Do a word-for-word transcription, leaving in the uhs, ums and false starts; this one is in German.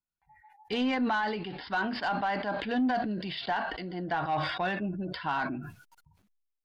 Ehemalige Zwangsarbeiter plünderten die Stadt in den darauf folgenden Tagen.